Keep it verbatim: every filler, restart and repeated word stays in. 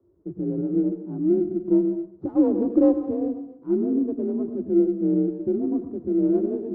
que celebrarle a México. Chavos, yo creo que a México tenemos que, cele- eh, tenemos que celebrarle